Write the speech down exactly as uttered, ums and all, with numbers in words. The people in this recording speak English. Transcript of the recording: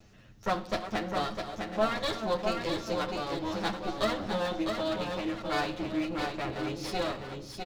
From September, foreigners working in Singapore will have to earn more before they can apply to bring their families here.